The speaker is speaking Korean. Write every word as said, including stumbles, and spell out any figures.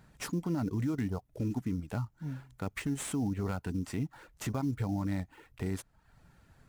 충분한 의료인력 공급입니다. 음. 그러니까 필수 의료라든지 지방병원에 대해서